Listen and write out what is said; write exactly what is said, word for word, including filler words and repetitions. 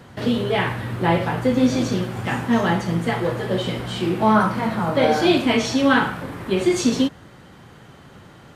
力量来把这件事情赶快完成在我这个选区。哇，太好了！对，所以才希望也是齐心。